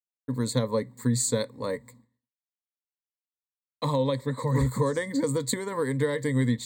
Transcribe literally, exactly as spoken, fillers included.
Troopers have like preset like oh like record recordings because the two of them are interacting with each